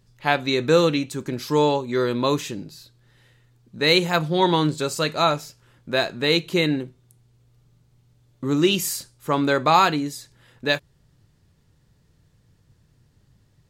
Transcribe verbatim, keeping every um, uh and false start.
have the ability to control your emotions. They have hormones just like us that they can release from their bodies that